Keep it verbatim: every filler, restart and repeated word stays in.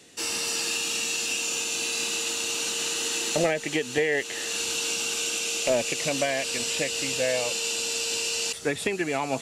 I'm gonna have to get Derek uh, to come back and check these out. They seem to be almost